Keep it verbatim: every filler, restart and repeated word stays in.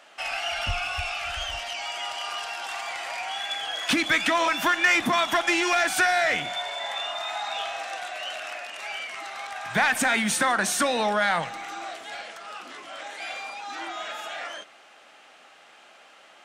Keep it going for Napalm from the U S A. That's how you start a solo round.